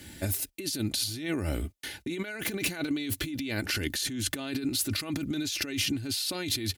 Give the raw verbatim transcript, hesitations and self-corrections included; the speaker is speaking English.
death isn't zero. The American Academy of Pediatrics, whose guidance the Trump administration has cited,